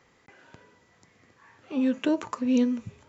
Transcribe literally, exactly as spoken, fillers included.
ютуб квин